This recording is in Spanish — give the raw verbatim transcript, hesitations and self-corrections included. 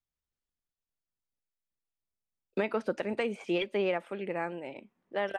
Me costó treinta y siete y era full grande. La verdad